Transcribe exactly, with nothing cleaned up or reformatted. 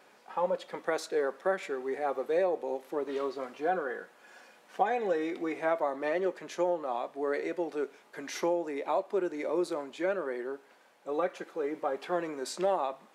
how much compressed air pressure we have available for the ozone generator. Finally, we have our manual control knob. We're able to control the output of the ozone generator electrically by turning this knob.